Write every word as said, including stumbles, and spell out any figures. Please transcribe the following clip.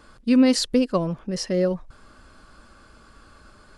You may speak on, Miss Hale.